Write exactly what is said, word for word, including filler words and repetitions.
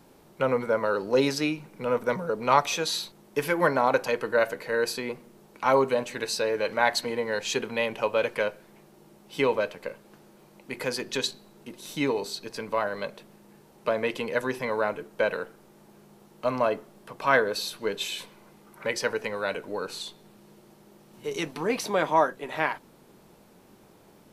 None of them are lazy. None of them are obnoxious. If it were not a typographic heresy, I would venture to say that Max Miedinger should have named Helvetica Heelvetica, because it just, it heals its environment by making everything around it better, unlike Papyrus, which makes everything around it worse. It breaks my heart in half.